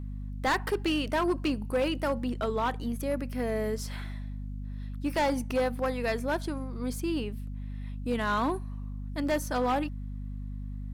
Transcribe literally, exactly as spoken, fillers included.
that could be that would be great. That would be a lot easier because you guys give what you guys love to receive, you know, and that's a lot e-